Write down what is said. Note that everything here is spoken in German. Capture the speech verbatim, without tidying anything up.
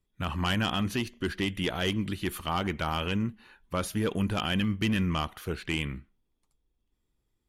Nach meiner Ansicht besteht die eigentliche Frage darin, was wir unter einem Binnenmarkt verstehen.